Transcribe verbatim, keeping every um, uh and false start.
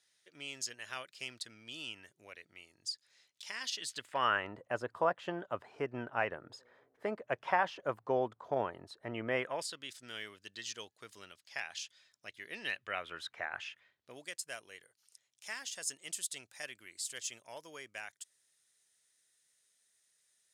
It means and how it came to mean what it means. Cash is defined as a collection of hidden items. Think a cache of gold coins, and you may also be familiar with the digital equivalent of cache, like your internet browser's cache, but we'll get to that later. Cash has an interesting pedigree stretching all the way back to